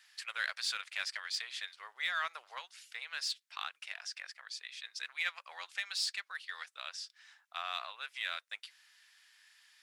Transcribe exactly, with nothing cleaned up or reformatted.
to another episode of Cast Conversations, where we are on the world-famous podcast, Cast Conversations, and we have a world-famous skipper here with us. Uh, Olivia, thank you.